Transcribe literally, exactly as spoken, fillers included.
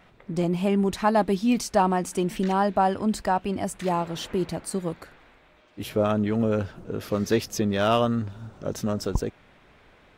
Denn Helmut Haller behielt damals den Finalball und gab ihn erst Jahre später zurück. Ich war ein Junge von sechzehn Jahren, als neunzehnhundertsechsundsiebzig